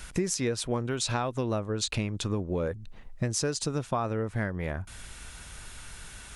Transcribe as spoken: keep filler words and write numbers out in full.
Theseus wonders how the lovers came to the wood, and says to the father of Hermia,